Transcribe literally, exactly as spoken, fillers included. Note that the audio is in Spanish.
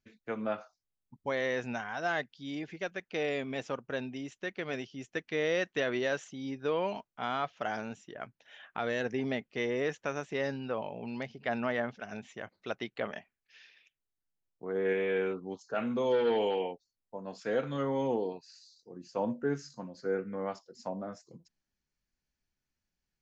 ¿Qué onda? Pues nada, aquí fíjate que me sorprendiste que me dijiste que te habías ido a Francia. A ver, dime, ¿qué estás haciendo un mexicano allá en Francia? Platícame. Pues buscando conocer nuevos horizontes, conocer nuevas personas, conocer